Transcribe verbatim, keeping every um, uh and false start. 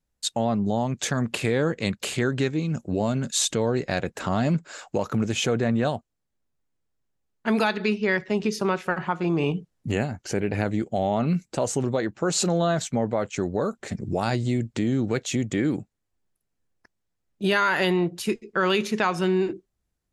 on long-term care and caregiving, one story at a time. Welcome to the show, Danielle. I'm glad to be here. Thank you so much for having me. Yeah, excited to have you on. Tell us a little bit about your personal lives, more about your work, and why you do what you do. Yeah, in two, early two thousand